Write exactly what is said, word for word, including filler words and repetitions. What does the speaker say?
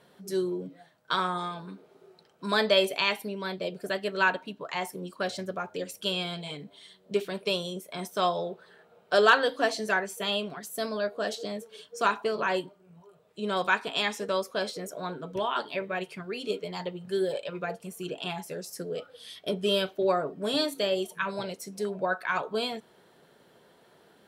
do um, Monday's Ask Me Monday, because I get a lot of people asking me questions about their skin and different things. And so a lot of the questions are the same or similar questions. So I feel like, you know, if I can answer those questions on the blog, everybody can read it, then that'll be good. Everybody can see the answers to it. And then for Wednesdays, I wanted to do Workout Wednesday.